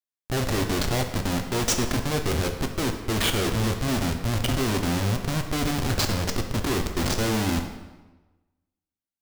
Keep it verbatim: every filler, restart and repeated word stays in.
Operators have to be, else they could never have the faith they show in the beauty, reachability, and penetrating excellence of the good they say.